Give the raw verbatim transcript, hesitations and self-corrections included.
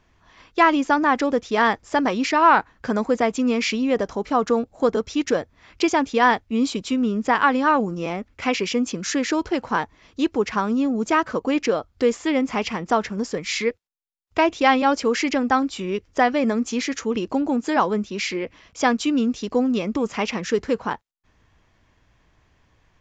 亚利桑那州的提案三百一十二可能会在今年十一月的投票中获得批准。这项提案允许居民在二零二五年开始申请税收退款，以补偿因无家可归者对私人财产造成的损失。该提案要求市政当局在未能及时处理公共滋扰问题时，向居民提供年度财产税退款。